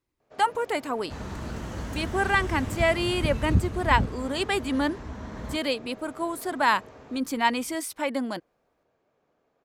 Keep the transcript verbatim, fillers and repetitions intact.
एकदम फोथायथावै! बेफोर रांखान्थियारि रेबगान्थिफोरा ओरैबायदिमोन, जेरै बेफोरखौ सोरबा मिन्थिनानैसो सिफायदोंमोन!